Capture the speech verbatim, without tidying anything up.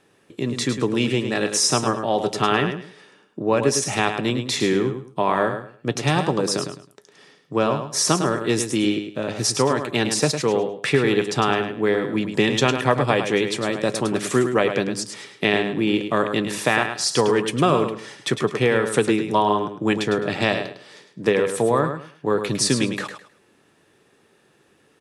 into believing that it's summer all the time, what is happening to our metabolism? Well, summer is the uh, historic ancestral period of time where we binge on carbohydrates, right? That's when the fruit ripens, and we are in fat storage mode to prepare for the long winter ahead. Therefore, we're consuming